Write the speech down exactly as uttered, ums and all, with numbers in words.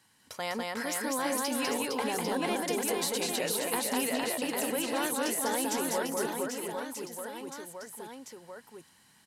Plan, Plan personalized to you and unlimited dosage changes as needed. It's a weight loss designed to work with.